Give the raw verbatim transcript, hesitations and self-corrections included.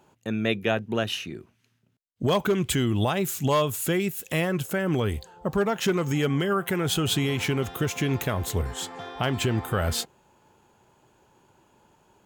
and may God bless you. Welcome to Life, Love, Faith, and Family, a production of the American Association of Christian Counselors. I'm Jim Kress.